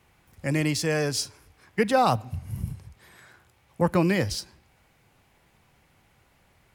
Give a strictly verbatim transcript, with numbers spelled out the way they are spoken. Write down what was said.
And then he says, good job. Work on this.